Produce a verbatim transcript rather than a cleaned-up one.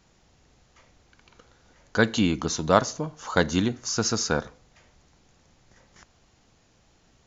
какие государства входили в ссср